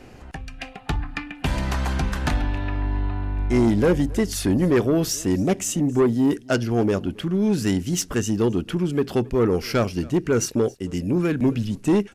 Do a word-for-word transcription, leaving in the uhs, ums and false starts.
Et l'invité de ce numéro, c'est Maxime Boyer, adjoint au maire de Toulouse et vice-président de Toulouse Métropole en charge des déplacements et des nouvelles mobilités.